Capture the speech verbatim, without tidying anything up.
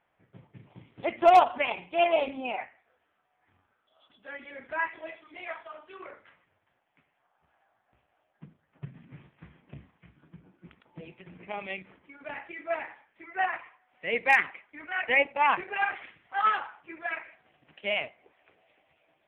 It's open! Get in here! You better get her back away from me or I'll do her! Safe is coming. Give her back, give her back, give her back! Stay back! Give her back! Stay back! Give her back! Ah! Give her back! Okay.